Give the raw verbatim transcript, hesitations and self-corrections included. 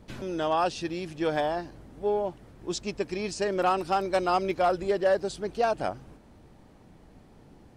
नवाज शरीफ जो है वो उसकी तकरीर से इमरान खान का नाम निकाल दिया जाए तो उसमें क्या था?